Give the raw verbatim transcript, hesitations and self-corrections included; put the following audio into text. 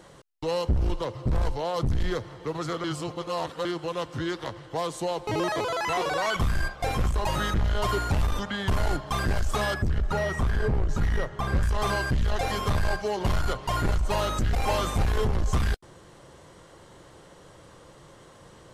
Sua puta tá vazia, tô fazendo isso quando ela caiu na pica. Faz sua puta, caralho. Essa piranha do Parque União, essa de fazer orgia. Essa novinha aqui da Nova Holândia, essa de fazer orgia.